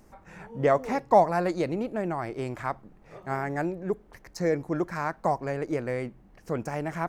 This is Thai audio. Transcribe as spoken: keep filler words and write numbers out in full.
เดี๋ยวแค่กรอกรายละเอียดนิดๆหน่อยๆเองครับงั้นลูกเชิญคุณลูกค้ากรอกรายละเอียดเลยสนใจนะครับ